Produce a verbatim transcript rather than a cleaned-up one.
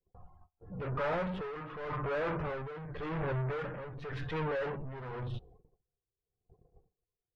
The car sold for twelve thousand three hundred sixty-nine euros.